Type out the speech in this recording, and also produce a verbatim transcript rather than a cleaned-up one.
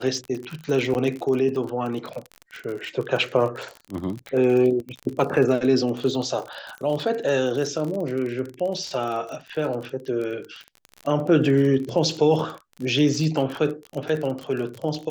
rester toute la journée collé devant un écran. Je ne te cache pas, Mmh. euh, je ne suis pas très à l'aise en faisant ça. Alors en fait, euh, récemment, je, je pense à, à faire en fait euh, un peu du transport. J'hésite en fait, en fait entre le transport